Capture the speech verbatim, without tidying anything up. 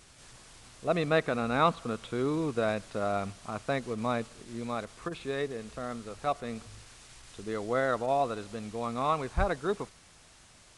let me make an announcement or two that uh, I think we might, you might appreciate in terms of helping to be aware of all that has been going on. We've had a group of